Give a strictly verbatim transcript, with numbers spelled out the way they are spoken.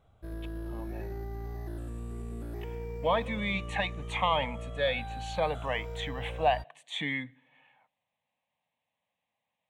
Amen. Why do we take the time today to celebrate, to reflect, to